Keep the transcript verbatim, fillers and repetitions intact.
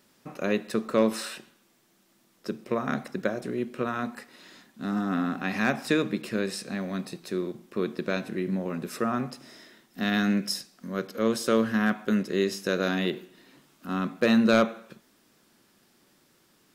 I took off the plug, the battery plug. Uh, I had to because I wanted to put the battery more in the front. And what also happened is that I uh, bent up